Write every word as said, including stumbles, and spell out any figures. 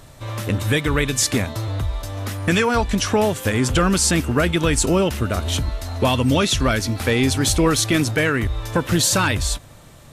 invigorated skin. In the oil control phase, DermaSync regulates oil production, while the moisturizing phase restores skin's barrier for precise,